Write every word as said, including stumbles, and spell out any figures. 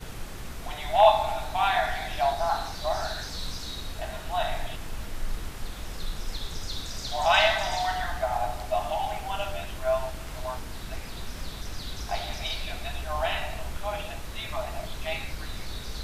When you walk through the fire, you shall not burn in the flesh. For I am the Lord your God, the Holy One of Israel, your Savior. I give each of this your ransom, Cush and Seba, in exchange for you.